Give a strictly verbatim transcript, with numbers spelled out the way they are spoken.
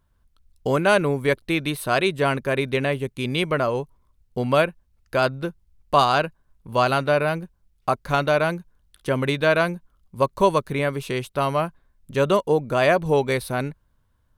ਉਨ੍ਹਾਂ ਨੂੰ ਵਿਅਕਤੀ ਦੀ ਸਾਰੀ ਜਾਣਕਾਰੀ ਦੇਣਾ ਯਕੀਨੀ ਬਣਾਓ ਉਮਰ, ਕੱਦ, ਭਾਰ, ਵਾਲਾਂ ਦਾ ਰੰਗ, ਅੱਖਾਂ ਦਾ ਰੰਗ, ਚਮੜੀ ਦਾ ਰੰਗ, ਵੱਖੋ ਵੱਖਰੀਆਂ ਵਿਸ਼ੇਸ਼ਤਾਵਾਂ ਜਦੋਂ ਉਹ ਗਾਇਬ ਹੋ ਗਏ ਸਨ।